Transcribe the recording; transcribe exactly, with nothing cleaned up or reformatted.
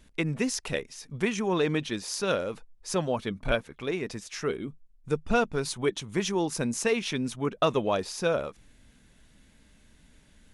In this case, visual images serve, somewhat imperfectly it is true, the purpose which visual sensations would otherwise serve.